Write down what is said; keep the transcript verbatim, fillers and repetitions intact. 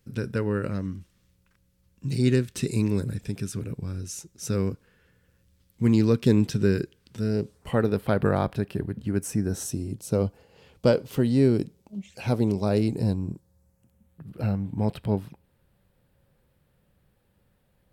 that, that were um, native to England, I think is what it was. So when you look into the the part of the fiber optic, it would you would see this seed. So, but for you, having light and um, multiple